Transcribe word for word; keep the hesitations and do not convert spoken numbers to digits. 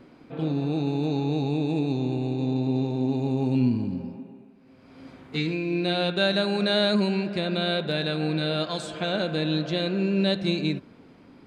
إنا بلوناهم كما بلونا أصحاب الجنة إذ